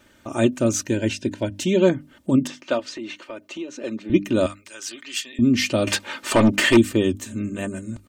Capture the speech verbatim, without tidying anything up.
altersgerechte Quartiere und darf sich Quartiersentwickler der südlichen Innenstadt von Krefeld nennen.